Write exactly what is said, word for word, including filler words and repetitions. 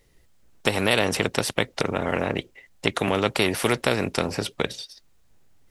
te genera en cierto aspecto, la verdad, y de cómo es lo que disfrutas, entonces pues